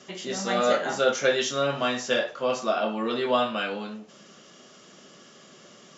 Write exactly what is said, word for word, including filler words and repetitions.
It's a it's a traditional mindset cause like I would really want my own